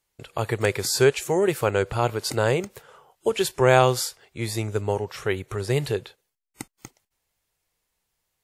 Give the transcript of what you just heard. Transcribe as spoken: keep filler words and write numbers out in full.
I could make a search for it if I know part of its name, or just browse using the model tree presented.